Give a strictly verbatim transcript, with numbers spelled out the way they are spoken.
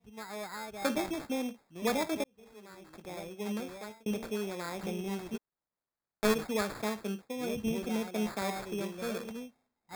For businessmen, whatever they visualize today will most likely materialize in new future. Those who are self-employed need to make themselves feel heard.